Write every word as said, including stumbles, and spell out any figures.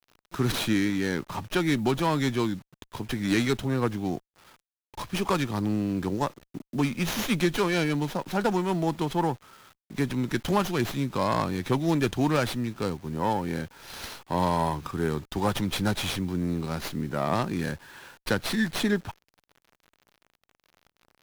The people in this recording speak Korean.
그렇지. 예. 갑자기 멀쩡하게 저 갑자기 얘기가 통해가지고 커피숍까지 가는 경우가 뭐 있을 수 있겠죠. 예, 예. 뭐 사, 살다 보면 뭐 또 서로 이렇게 좀 이렇게 통할 수가 있으니까. 예. 결국은 이제 도를 아십니까였군요. 예. 아, 그래요. 도가 좀 지나치신 분인 것 같습니다. 예. 자, 칠칠팔